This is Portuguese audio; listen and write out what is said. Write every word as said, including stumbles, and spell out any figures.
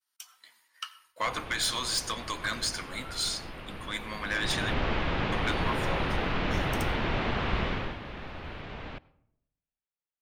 Quatro pessoas estão tocando instrumentos, incluindo uma mulher vestida de tocando uma flauta.